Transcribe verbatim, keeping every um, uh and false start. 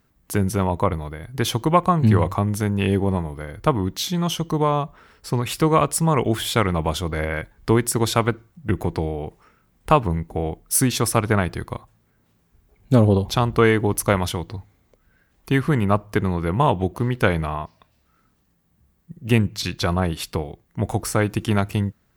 全然わかるので、で職場環境は完全に英語なので、うん、多分うちの職場その人が集まるオフィシャルな場所でドイツ語喋ることを多分こう推奨されてないというか、なるほど、ちゃんと英語を使いましょうとっていう風になってるので、まあ僕みたいな現地じゃない人も国際的な研